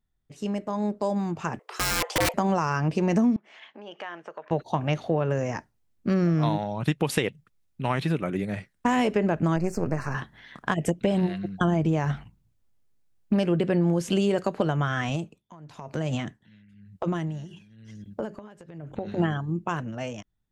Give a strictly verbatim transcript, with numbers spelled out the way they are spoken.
ที่ไม่ต้องต้ม ผัด ผ้า ที่ไม่ต้องล้าง ที่ไม่ต้อง มีการสกปรกของในครัวเลยอะ อืม อ๋อ ที่ process น้อยที่สุดเหรอ หรือยังไง? ใช่ เป็นแบบน้อยที่สุดเลยค่ะ อาจจะเป็อืน ม อะไรดีอะ ไม่รู้ดิ เป็นมูสลีแล้วก็ผลไม้ on top อะไรอย่างเงี้ย อืม ประมาณนี้ อืม แล้วก็อาจจะเป็นแบบพอืวกน้ม ำปั่น อะไรอย่างเงี้ย